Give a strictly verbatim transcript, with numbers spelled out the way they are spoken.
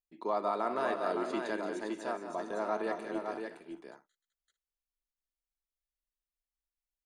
Ikoa da lana eta bizitzaren zaintza bateragarriak egitea.